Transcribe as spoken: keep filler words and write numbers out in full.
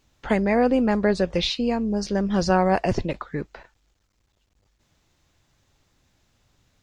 Primarily members of the Shia Muslim Hazara ethnic group.